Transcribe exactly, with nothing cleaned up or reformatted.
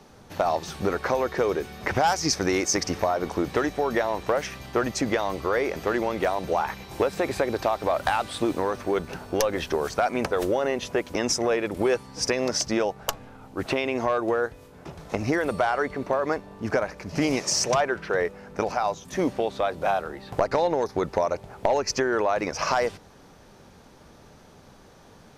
valves that are color-coded. Capacities for the eight sixty-five include thirty-four gallon fresh, thirty-two gallon gray, and thirty-one gallon black. Let's take a second to talk about Absolute Northwood luggage doors. That means they're one inch thick, insulated with stainless steel retaining hardware. And here in the battery compartment, you've got a convenient slider tray that'll house two full-size batteries. Like all Northwood product, all exterior lighting is high